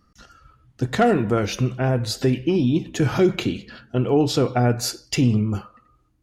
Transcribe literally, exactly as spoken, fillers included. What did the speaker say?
The current version adds the "e" to Hokie and also adds "team".